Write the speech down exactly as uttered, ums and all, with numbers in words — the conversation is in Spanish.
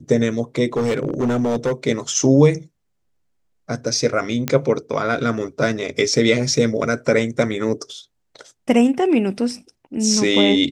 tenemos que coger una moto que nos sube hasta Sierra Minca por toda la, la montaña. Ese viaje se demora treinta minutos. treinta minutos no puede. Sí,